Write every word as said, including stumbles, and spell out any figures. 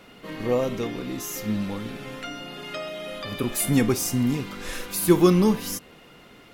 Радовались мы. Вдруг с неба снег все выносит.